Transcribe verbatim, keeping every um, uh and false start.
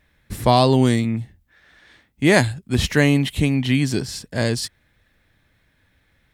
following, yeah, the strange King Jesus as